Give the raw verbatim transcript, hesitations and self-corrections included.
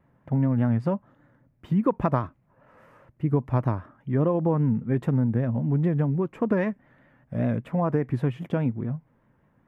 대통령을 향해서 비겁하다, 비겁하다 여러 번 외쳤는데요. 문재인 정부 초대 청와대 비서실장이고요.